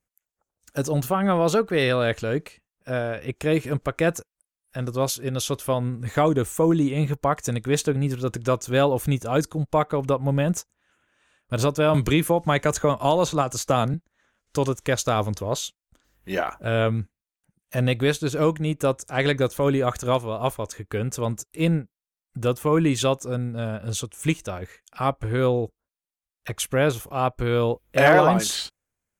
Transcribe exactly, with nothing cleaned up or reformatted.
het ontvangen was ook weer heel erg leuk. Uh, ik kreeg een pakket en dat was in een soort van gouden folie ingepakt. En ik wist ook niet of dat ik dat wel of niet uit kon pakken op dat moment. Maar er zat wel een brief op, maar ik had gewoon alles laten staan tot het kerstavond was. Ja. Um, en ik wist dus ook niet dat eigenlijk dat folie achteraf wel af had gekund. Want in dat folie zat een, uh, een soort vliegtuig. Apenheul Express of Apenheul Airlines. Airlines.